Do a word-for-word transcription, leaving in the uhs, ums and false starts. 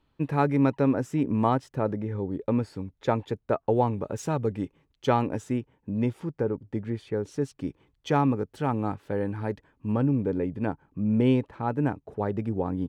ꯅꯤꯡꯊꯝꯊꯥꯒꯤ ꯃꯇꯝ ꯑꯁꯤ ꯃꯥꯔꯆ ꯊꯥꯗꯒꯤ ꯍꯧꯏ ꯑꯃꯁꯨꯡ ꯆꯥꯡꯆꯠꯇ ꯑꯋꯥꯡꯕ ꯑꯁꯥꯕꯒꯤ ꯆꯥꯡ ꯑꯁꯤ ꯅꯤꯐꯨ ꯇꯔꯨꯛ ꯗꯤꯒ꯭ꯔꯤ ꯁꯦꯜꯁꯤꯌꯁꯀꯤ ꯆꯥꯝꯃꯒ ꯇꯔꯥꯃꯉꯥ ꯐꯦꯔꯦꯟꯍꯥꯏꯠ ꯃꯅꯨꯡꯗ ꯂꯩꯗꯨꯅ ꯃꯦ ꯊꯥꯗꯅ ꯈ꯭ꯋꯥꯏꯗꯒꯤ ꯋꯥꯡꯏ꯫